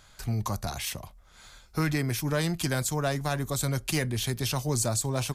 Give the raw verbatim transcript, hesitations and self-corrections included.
munkatársa. Hölgyeim és uraim, kilenc óráig várjuk az önök kérdéseit és a hozzászólásokat.